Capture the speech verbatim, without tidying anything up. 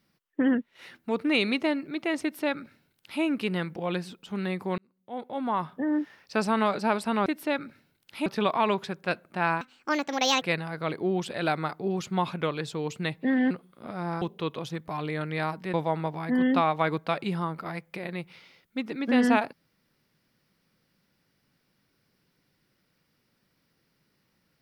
Mm. Mut niin, miten, miten sitten se henkinen puoli sun niinku oma, mm. sä, sano, sä sanoit sit se silloin aluksi, että tää onnettomuuden jälkeen aika oli uusi elämä, uusi mahdollisuus, ne mm. ää, muuttuu tosi paljon ja vamma vaikuttaa, mm. vaikuttaa ihan kaikkeen, niin miten, miten mm. sä